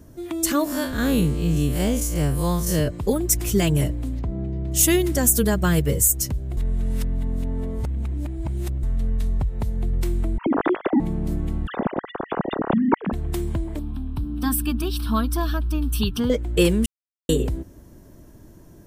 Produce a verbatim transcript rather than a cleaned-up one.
Tauche ein in die Welt der Worte und Klänge. Schön, dass du dabei bist. Das Gedicht heute hat den Titel Im Schnee.